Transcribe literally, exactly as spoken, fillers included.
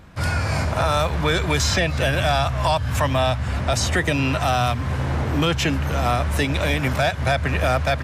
Uh, we're, we're sent uh, up from a, a stricken um, merchant uh, thing in Papua, uh, Papua